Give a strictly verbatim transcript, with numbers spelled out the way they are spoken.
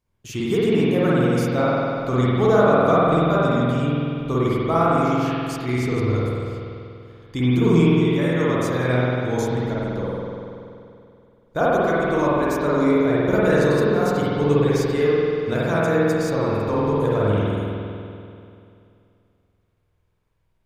že jediný evanjelista, ktorý podáva dva prípady ľudí, ktorých Pán Ježiš vzkriesil z mŕtvych. Tým druhým je Jairova dcéra v ôsmej kapitole. Táto kapitola predstavuje aj prvé z osemnástich podobenstiev, nachádzajúcich sa len v tomto evanjeliu.